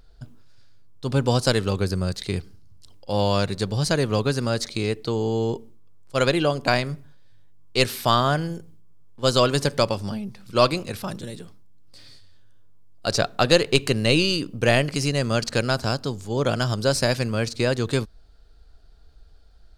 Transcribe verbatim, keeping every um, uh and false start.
तो फिर बहुत सारे व्लॉगर्स इमर्ज किए, और जब बहुत सारे व्लॉगर्स इमर्ज किए तो for a very long time Irfan was always the top of mind, vlogging Irfan Junejo. अच्छा, अगर एक नई ब्रांड किसी ने इमर्ज करना था तो वो राना हमजा सैफ इमर्ज किया, जो कि